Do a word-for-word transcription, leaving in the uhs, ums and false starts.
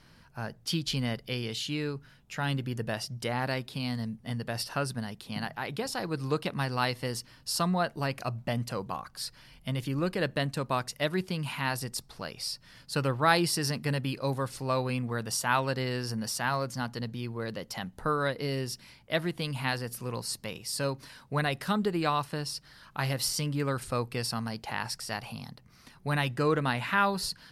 uh, teaching at A S U, trying to be the best dad I can and, and the best husband I can. I, I guess I would look at my life as somewhat like a bento box. And if you look at a bento box, everything has its place. So the rice isn't going to be overflowing where the salad is, and the salad's not going to be where the tempura is. Everything has its little space. So when I come to the office, I have singular focus on my tasks at hand. When I go to my house,